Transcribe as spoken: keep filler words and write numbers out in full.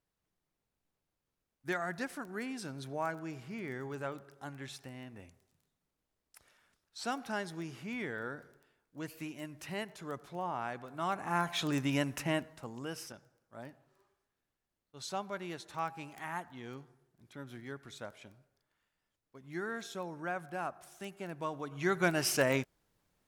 There are different reasons why we hear without understanding. Sometimes we hear with the intent to reply, but not actually the intent to listen, right? So somebody is talking at you in terms of your perception, but you're so revved up thinking about what you're going to say,